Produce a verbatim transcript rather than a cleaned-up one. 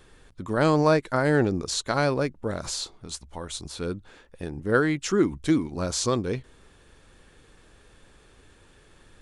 The ground like iron and the sky like brass, as the parson said, and very true, too, last Sunday.